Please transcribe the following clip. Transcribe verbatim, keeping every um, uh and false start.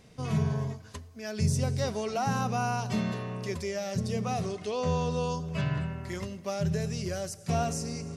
Mi Alicia que volaba, que te has llevado todo, que un par de días casi